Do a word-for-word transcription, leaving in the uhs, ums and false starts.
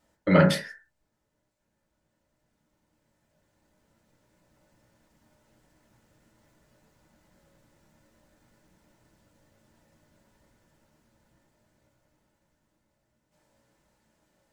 No manches.